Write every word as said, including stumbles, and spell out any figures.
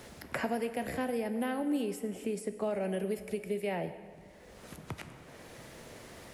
Cafodd ei garcharu am naw mis yn llys y Goron yr Wyddgrug ddydd Iau.